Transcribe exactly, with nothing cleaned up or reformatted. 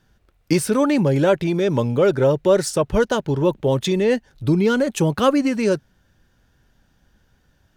ઈસરોની મહિલા ટીમે મંગળ ગ્રહ પર સફળતાપૂર્વક પહોંચીને દુનિયાને ચોંકાવી દીધી હતી.